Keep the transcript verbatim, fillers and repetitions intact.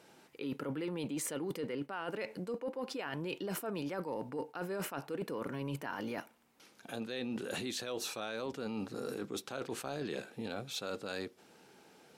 e i problemi di salute del padre, dopo pochi anni la famiglia Gobbo aveva fatto ritorno in Italia. And then his health failed and it was total failure, you know, so they